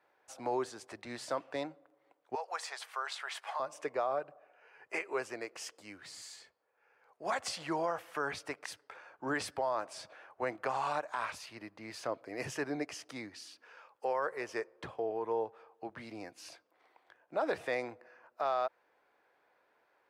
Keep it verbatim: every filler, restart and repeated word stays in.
Moses to do something, what was his first response to God? It was an excuse. What's your first ex- response when God asks you to do something? Is it an excuse or is it total obedience? Another thing, uh,